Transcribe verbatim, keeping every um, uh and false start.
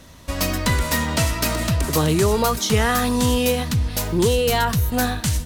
Твое молчание неясно,